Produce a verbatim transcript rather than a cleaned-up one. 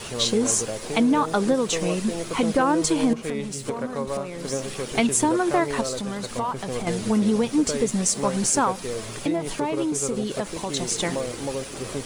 and not a little trade, had gone to him from his former employers, and some of their customers bought of him when he went into business for himself in the thriving city of Colchester.